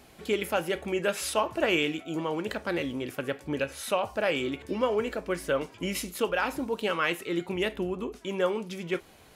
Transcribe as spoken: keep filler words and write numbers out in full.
que ele fazia comida só pra ele, em uma única panelinha, ele fazia comida só pra ele, uma única porção, e se sobrasse um pouquinho a mais, ele comia tudo e não dividia